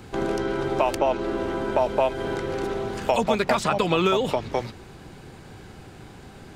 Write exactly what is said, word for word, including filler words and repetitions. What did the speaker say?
Pam, pam, pam, pam. Open de kassa, domme lul. Pam, pam, pam.